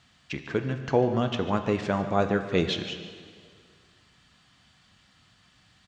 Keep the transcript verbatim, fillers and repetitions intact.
You couldn't have told much of what they felt by their faces.